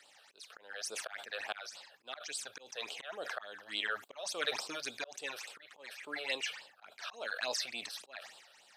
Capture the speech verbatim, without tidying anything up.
this printer is the fact that it has not just the built-in camera card reader, but also it includes a built-in three point three inch uh, color L C D display.